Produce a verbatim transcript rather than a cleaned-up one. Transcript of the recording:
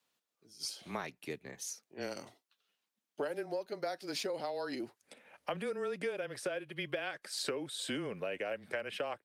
My goodness. Yeah. Brandon, welcome back to the show. How are you? I'm doing really good. I'm excited to be back so soon. Like, I'm kind of shocked